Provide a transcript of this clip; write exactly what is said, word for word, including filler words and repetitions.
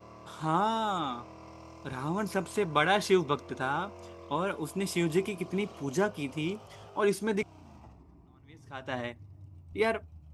हाँ, रावण सबसे बड़ा शिव भक्त था और उसने शिव जी की कितनी पूजा की थी और इसमें दिख नॉनवेज खाता है यार।